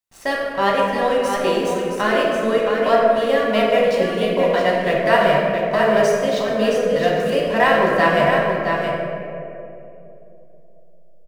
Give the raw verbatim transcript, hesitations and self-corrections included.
सब आरिथ्मोइड स्पेस आरिथ्मोइड और पिया मेटल झिल्ली को अलग करता है और मस्तिष्क में रक्त से भरा होता है।